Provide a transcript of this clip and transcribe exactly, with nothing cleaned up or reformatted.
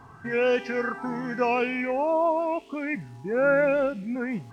Вечер ты далекой, бедный